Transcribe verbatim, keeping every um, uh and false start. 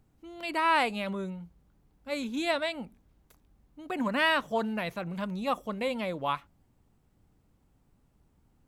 ไม่ได้ไงมึงไอ้เฮียแม่งมึงเป็นหัวหน้าคนไหนสัตว์มึงทำงี้กับคนได้ยังไงวะ